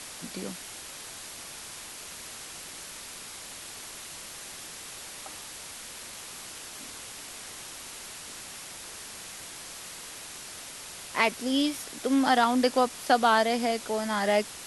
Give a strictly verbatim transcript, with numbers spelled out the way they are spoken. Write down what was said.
video. At least तुम around देखो, अब सब आ रहे हैं, कौन आ रहा है,